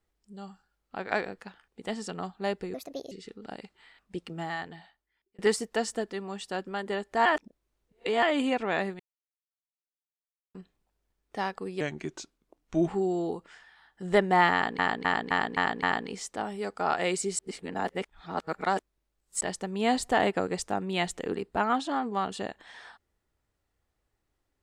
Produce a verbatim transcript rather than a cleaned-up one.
no, aika, aika, mitä se sanoo, leipäjuusti sillä big man. Ja tietysti tästä täytyy muistaa, että mä en tiedä, että tää jäi hirveän hyvin. Tää kun jenkit puhuu the man äänistä, joka ei siis tästä miestä, eikä oikeastaan miestä ylipäänsä, vaan se